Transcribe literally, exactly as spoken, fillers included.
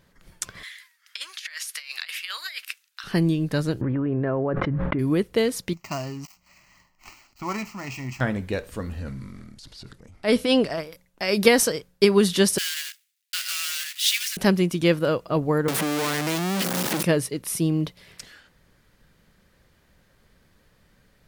Interesting. I feel like Han Ying doesn't really know what to do with this because... So what information are you trying to get from him specifically? I think, I, I guess it was just... A, uh, she was attempting to give the, a word of warning because it seemed...